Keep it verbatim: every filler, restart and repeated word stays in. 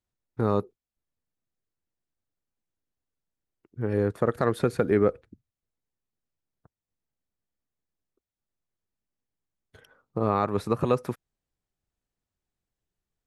اه. آه، اتفرجت على مسلسل ايه بقى؟ اه عارف، بس ده خلصته في...